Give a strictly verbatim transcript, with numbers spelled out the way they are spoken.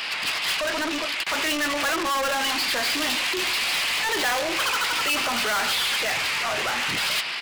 Pag, pag tinignan mo pa lang, mawawala na yung stress mo eh. Ano daw? Save kang brush. Yes. O, diba?